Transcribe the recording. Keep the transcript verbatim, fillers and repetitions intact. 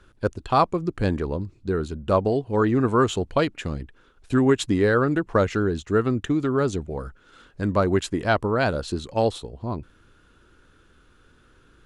At the top of the pendulum, there is a double or universal pipe joint through which the air under pressure is driven to the reservoir, and by which the apparatus is also hung.